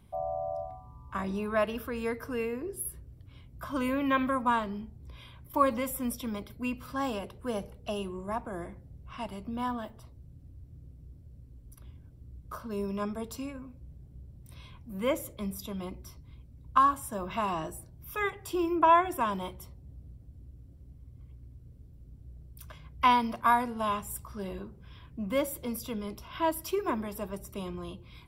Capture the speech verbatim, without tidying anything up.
Are you ready for your clues? Clue number one. For this instrument, we play it with a rubber-headed mallet. Clue number two. This instrument also has thirteen bars on it. And our last clue. This instrument has two members of its family.